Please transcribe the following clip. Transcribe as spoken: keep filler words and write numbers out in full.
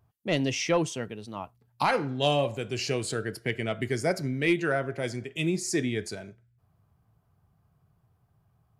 Man, the show circuit is not. I love that the show circuit's picking up because that's major advertising to any city it's in.